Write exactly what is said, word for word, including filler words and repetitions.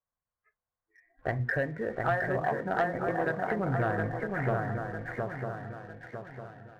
Dann könnte es also auch nur eine Emulation sein.